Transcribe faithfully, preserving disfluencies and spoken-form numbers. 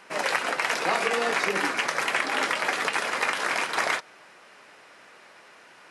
Dobry wieczór.